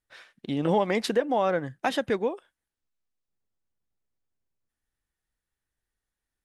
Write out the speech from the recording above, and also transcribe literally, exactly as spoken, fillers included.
E normalmente demora, né? Ah, já pegou?